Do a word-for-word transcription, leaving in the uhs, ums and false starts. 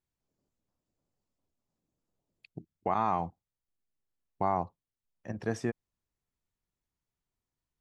Wow, wow. Entre ciudades.